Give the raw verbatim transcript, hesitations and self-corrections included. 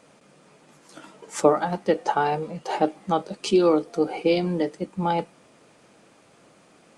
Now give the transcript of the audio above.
For at that time it had not occurred to him that it might